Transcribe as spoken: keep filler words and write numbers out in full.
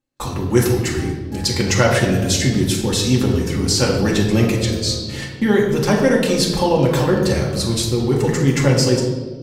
called a wiffle tree. It's a contraption that distributes force evenly through a set of rigid linkages. Here, the typewriter keys pull on the colored tabs, which the wiffle tree translates